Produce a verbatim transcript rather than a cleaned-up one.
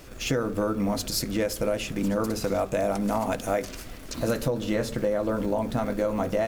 Sheriff Verdon wants to suggest that I should be nervous about that. I'm not. I, as I told you yesterday, I learned a long time ago my dad